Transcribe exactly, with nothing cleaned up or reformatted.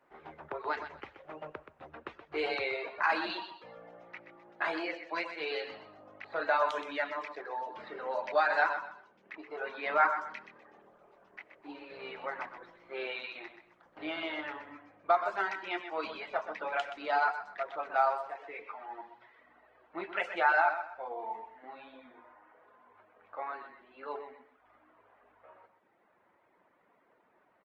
pues bueno, eh, ahí, ahí después el soldado boliviano se lo, se lo guarda y se lo lleva, y bueno, pues eh, eh, va pasando el tiempo y esa fotografía al soldado se hace como muy preciada o muy, como les digo,